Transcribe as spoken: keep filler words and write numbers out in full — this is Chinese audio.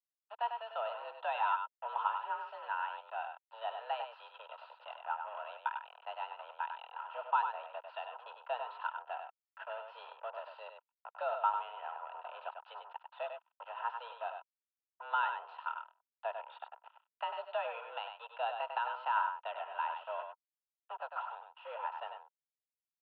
在思索一次，对啊，我们好像是拿一个人类集体的时间，比方说我的一百年，再加你的一百年，然后就换了一个整体更长的科技或者是各方面人文的一种进展，所以我觉得它是一个漫长的旅程。但是对于每一个在当下的人来说，那个恐惧还是很